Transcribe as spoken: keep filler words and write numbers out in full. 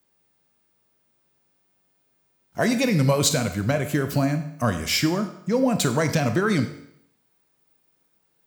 Are you getting the most out of your Medicare plan? Are you sure? You'll want to write down a very important